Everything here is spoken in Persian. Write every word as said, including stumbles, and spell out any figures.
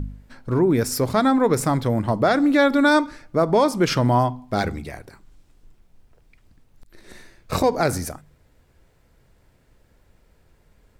روی سخنم رو به سمت اونها برمیگردونم و باز به شما برمیگردم. خب عزیزان،